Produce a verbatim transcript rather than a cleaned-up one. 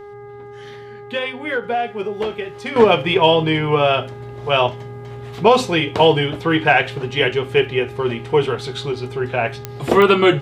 Okay, we are back with a look at two of the all-new, uh, well, mostly all-new three-packs for the G I Joe fiftieth for the Toys R Us exclusive three-packs. For the